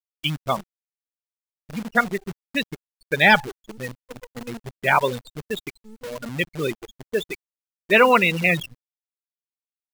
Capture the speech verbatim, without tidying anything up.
income. You become just a statistic, it's an average, and then and they dabble in statistics and they want to manipulate the statistics. They don't want to enhance